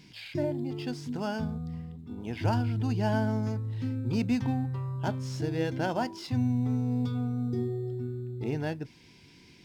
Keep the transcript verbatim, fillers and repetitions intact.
Отшельничества не жажду я, не бегу от света во тьму. Иногда